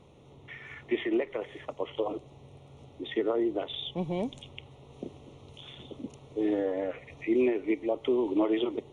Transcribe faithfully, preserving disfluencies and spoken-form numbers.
της Ηλέκτρας της Αποστόλ, της ηρωίδας. Mm-hmm. ε, είναι δίπλα του, γνωρίζονται